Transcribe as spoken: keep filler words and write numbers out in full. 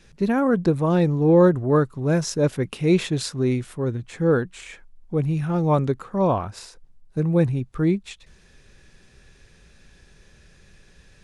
Did our divine Lord work less efficaciously for the Church when he hung on the cross than when he preached?